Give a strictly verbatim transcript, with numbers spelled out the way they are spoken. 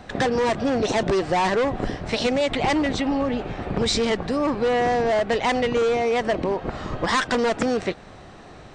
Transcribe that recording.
المواطنين اللي يحبوا يتظاهروا في حماية الأمن الجمهوري، مش يهدوه بالأمن اللي يضربوا، وحق المواطنين في